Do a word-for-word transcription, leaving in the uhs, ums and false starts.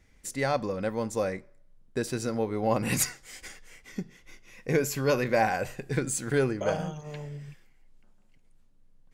it's Diablo, and everyone's like, this isn't what we wanted. It was really bad. It was really bad. Um...